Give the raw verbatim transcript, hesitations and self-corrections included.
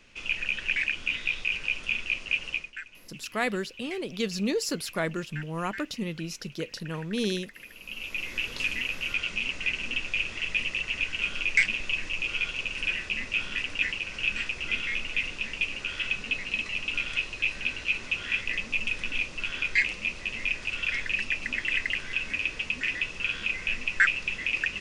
subscribers, and it gives new subscribers more opportunities to get to know me.